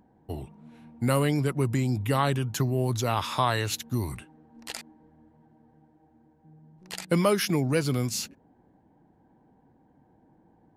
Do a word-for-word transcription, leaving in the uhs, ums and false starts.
knowing that we're being guided towards our highest good. Emotional resonance